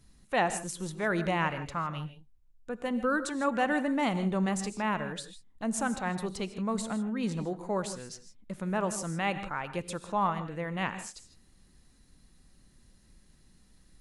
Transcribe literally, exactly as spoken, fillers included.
Fess, this was very bad in Tommy. But then birds are no better than men in domestic matters, and sometimes will take the most unreasonable courses if a meddlesome magpie gets her claw into their nest.